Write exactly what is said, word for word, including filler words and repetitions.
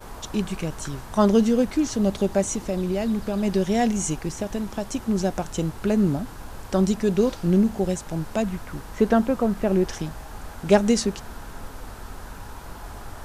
éducative. Prendre du recul sur notre passé familial nous permet de réaliser que certaines pratiques nous appartiennent pleinement, tandis que d'autres ne nous correspondent pas du tout. C'est un peu comme faire le tri. Garder ce qui